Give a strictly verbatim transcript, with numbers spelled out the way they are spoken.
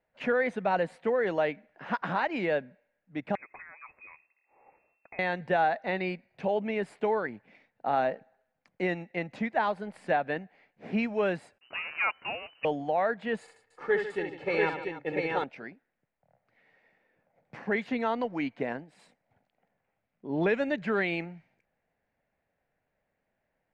curious about his story. Like, how, how do you become? And uh, and he told me his story. Uh, in in two thousand seven, he was the largest Christian camp in the country, preaching on the weekends, living the dream,